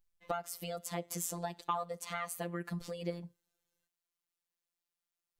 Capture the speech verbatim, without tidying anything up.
Box field type to select all the tasks that were completed.